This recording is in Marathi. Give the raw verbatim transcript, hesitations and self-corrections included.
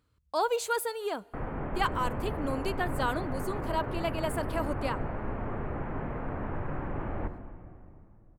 अविश्वसनीय! त्या आर्थिक नोंदी तर जाणून बुजून खराब केल्या गेल्यासारख्या होत्या.